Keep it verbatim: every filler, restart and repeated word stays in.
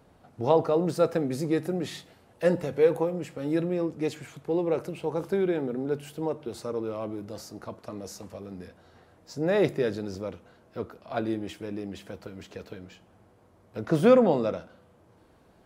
Bu halk almış zaten bizi getirmiş. En tepeye koymuş. Ben yirmi yıl geçmiş futbolu bıraktım. Sokakta yürüyemiyorum. Millet üstüme atlıyor, sarılıyor. Abi nasılsın, kaptan nasılsın falan diye. Sizin neye ihtiyacınız var? Yok Ali'ymiş, Veli'ymiş, FETÖ'ymüş, KETÖ'ymüş. Ben kızıyorum onlara.